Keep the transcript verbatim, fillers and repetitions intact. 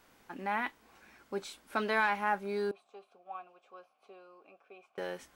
on that, which from there I have used just one, which was to increase the